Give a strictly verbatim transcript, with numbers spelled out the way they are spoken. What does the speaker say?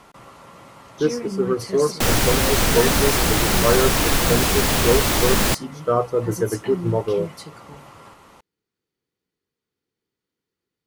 This is a resource component process that requires extensive closed-source speech data to get a good model.